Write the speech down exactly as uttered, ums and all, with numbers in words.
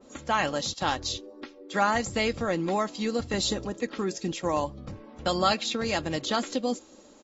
stylish touch. Drive safer and more fuel efficient with the cruise control. The luxury of an adjustable